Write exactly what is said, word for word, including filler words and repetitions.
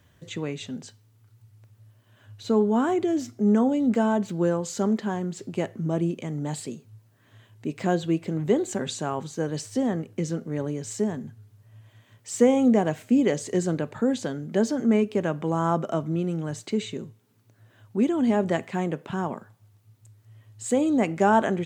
situations. So why does knowing God's will sometimes get muddy and messy? Because we convince ourselves that a sin isn't really a sin. Saying that a fetus isn't a person doesn't make it a blob of meaningless tissue. We don't have that kind of power. Saying that God understands